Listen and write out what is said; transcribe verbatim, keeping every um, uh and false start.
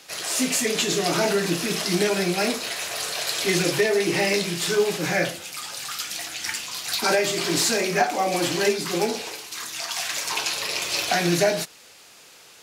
Six inches or one hundred fifty mil in length is a very handy tool to have. But as you can see, that one was reasonable, and there's